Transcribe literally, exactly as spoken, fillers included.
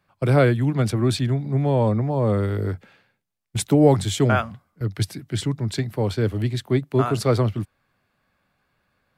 Og det har julemanden så vil du sige, nu, nu må, nu må øh, en stor organisation ja. beslutte nogle ting for os her, for vi kan sgu ikke både koncentrere os om at spille